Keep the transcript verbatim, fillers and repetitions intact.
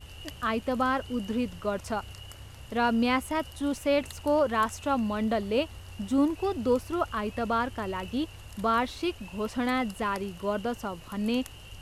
आइतबार उद्धृत गर्छ र म्यासाचुसेट्सको राष्ट्रमण्डलले जुनको दोस्रो आइतबारका लागि वार्षिक घोषणा जारी गर्दछ भन्ने